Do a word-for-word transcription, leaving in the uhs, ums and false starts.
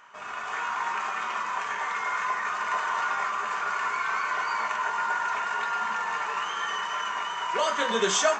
Welcome to the show.